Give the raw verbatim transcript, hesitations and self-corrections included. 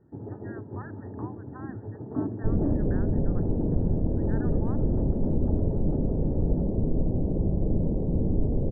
in your apartment all the time and just pop down to your bathroom door. Like, I don't want to.